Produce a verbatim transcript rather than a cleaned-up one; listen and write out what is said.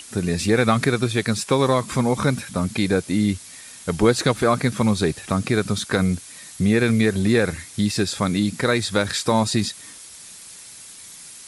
te lees. Here, dankie dat ons weer kan stil raak vanoggend. Dankie dat U 'n boodskap vir elkeen van ons het. Dankie dat ons kan meer en meer leer, Jesus, van U kruiswegstasies.